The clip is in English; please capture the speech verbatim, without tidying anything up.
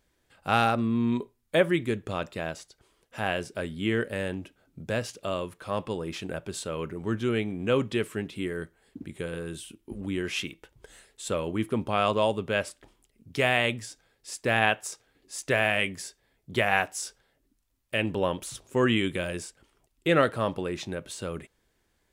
Um, every good podcast has a year-end best of compilation episode, and we're doing no different here because we are sheep. So we've compiled all the best gags, stats, stags, gats, and blumps for you guys in our compilation episode.